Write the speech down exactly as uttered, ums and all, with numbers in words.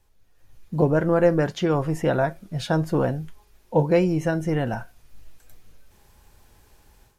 Gobernuaren bertsio ofizialak esan zuen hogei izan zirela.